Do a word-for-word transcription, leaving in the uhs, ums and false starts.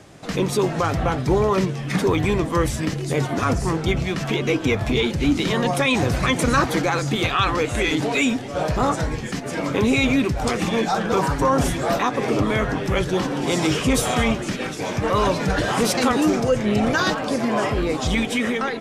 And so by, by going to a university that's not going to give you a P H D, they give P H D to entertainers. Frank Sinatra got a P H D, honorary P H D, huh? And here you, the president, the first African-American president in the history of this country. And you would not give him a P H D. You, you hear me?